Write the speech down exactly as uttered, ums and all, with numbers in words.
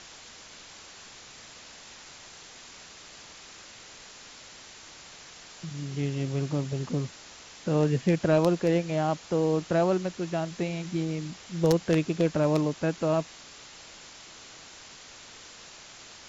जी जी बिल्कुल बिल्कुल। तो जैसे ट्रैवल करेंगे आप, तो ट्रैवल में तो जानते हैं कि बहुत तरीके का ट्रैवल होता है, तो आप